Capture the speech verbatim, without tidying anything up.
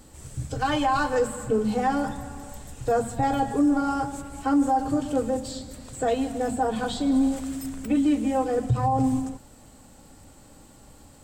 Drei Jahre ist es nun her, dass Ferhat Unvar, Hamza Kurtovic, Said Nassar Hashemi, Willi Viorel Paun,